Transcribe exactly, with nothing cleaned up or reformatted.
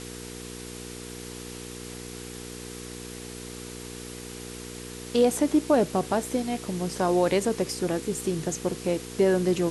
Y este tipo de papas tiene como sabores o texturas distintas porque de donde yo